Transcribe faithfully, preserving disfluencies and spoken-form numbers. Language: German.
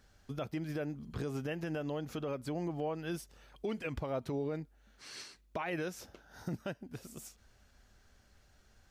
nachdem sie dann Präsidentin der neuen Föderation geworden ist und Imperatorin. Beides. Das ist